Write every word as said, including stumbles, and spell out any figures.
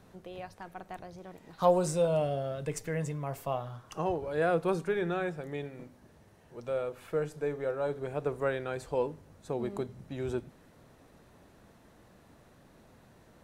Hasta per terra gironina. How was uh, the experience in Marfa? Oh yeah, it was really nice. I mean, with the first day we arrived, we had a very nice hall, so we mm. could use it